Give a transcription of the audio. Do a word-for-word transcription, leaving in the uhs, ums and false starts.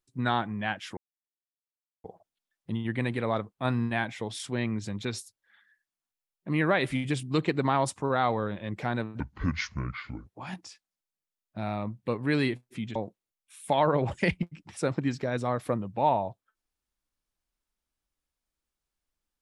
not natural. And you're going to get a lot of unnatural swings and just, I mean, you're right. If you just look at the miles per hour and kind of the pitch measure, what? Um, but really, if you just how far away some of these guys are from the ball,